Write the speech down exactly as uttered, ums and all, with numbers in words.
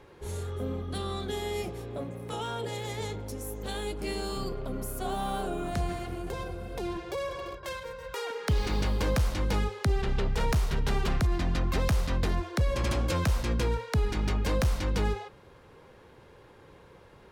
I'm lonely, I'm falling, just like you, I'm sorry.